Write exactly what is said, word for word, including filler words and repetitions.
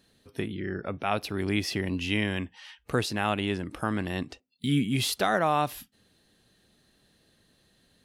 that you're about to release here in June, Personality Isn't Permanent. You you start off